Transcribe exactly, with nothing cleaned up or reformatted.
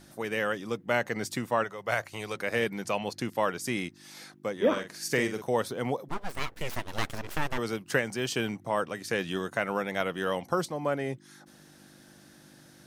Way there, you look back and it's too far to go back, and you look ahead and it's almost too far to see. But you're yeah. like, stay the course. And what, what was that piece of it like? I'm sure there was a transition part, like you said, you were kind of running out of your own personal money.